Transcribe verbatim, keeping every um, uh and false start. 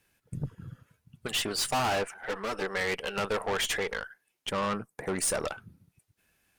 When she was five, her mother married another horse trainer, John Parisella.